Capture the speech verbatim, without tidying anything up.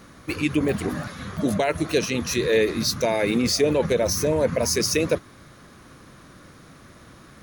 e do metrô. O barco que a gente é, está iniciando a operação é para sessenta